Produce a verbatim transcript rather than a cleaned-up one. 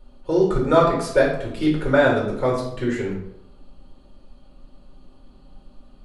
Hull could not expect to keep command of the Constitution.